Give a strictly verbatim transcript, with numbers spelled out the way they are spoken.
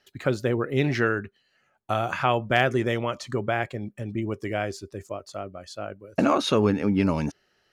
because they were injured, uh, how badly they want to go back and, and be with the guys that they fought side by side with. And also, in, you know, in